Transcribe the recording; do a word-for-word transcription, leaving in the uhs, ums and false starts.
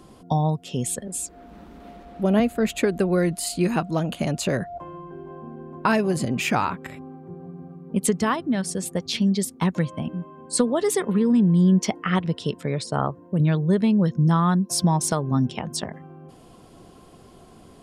all cases. When I first heard the words, "you have lung cancer," I was in shock. It's a diagnosis that changes everything. So what does it really mean to advocate for yourself when you're living with non-small cell lung cancer?